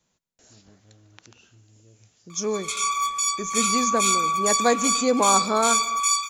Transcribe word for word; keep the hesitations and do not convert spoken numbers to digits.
джой ты следишь за мной не отводи тему ага